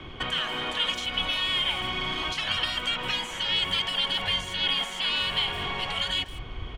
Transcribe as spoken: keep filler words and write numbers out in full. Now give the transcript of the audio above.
Tra le ciminiere ci diverti e pensate, ed una da pensare insieme, ed una dai